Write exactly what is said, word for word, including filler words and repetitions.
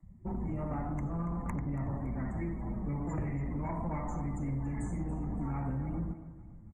applicatif, donc on est trois fois activité, médecine, qui l'a donné.